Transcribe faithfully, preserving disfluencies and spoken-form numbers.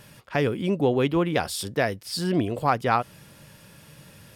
还有英国维多利亚时代知名画家